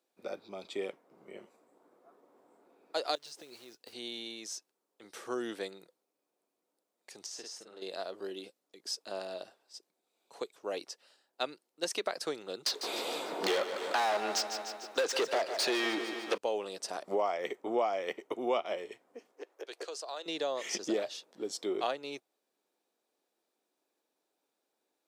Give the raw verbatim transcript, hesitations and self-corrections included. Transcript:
that much. Yeah, yeah. I, I just think he's he's improving consistently at a really uh, quick rate. Um, let's get back to England. Yeah. And let's get back to the bowling attack. Why? Why? Why? Because I need answers, yeah, Ash. Let's do it. I need